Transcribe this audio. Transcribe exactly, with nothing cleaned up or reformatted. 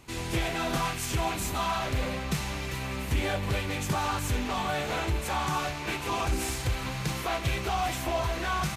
Generationsfrage, wir bringen den Spaß in euren Tag mit uns. Vergebt euch vor Nacht.